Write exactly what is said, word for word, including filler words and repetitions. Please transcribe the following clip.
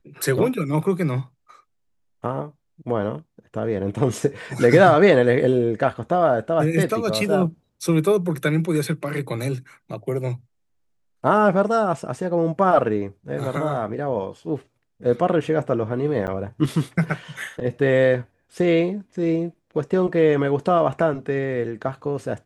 Según ¿no? yo, no, creo que no. Ah, bueno, está bien. Entonces, le quedaba bien el, el casco, estaba, estaba Eh, Estaba estético, o sea. chido, sobre todo porque también podía hacer parry con él, me acuerdo. Ah, es verdad, ha- hacía como un parry, es Ajá. verdad, mirá vos. Uf, el parry llega hasta los animes ahora. Este, sí, sí, cuestión que me gustaba bastante el casco, o sea,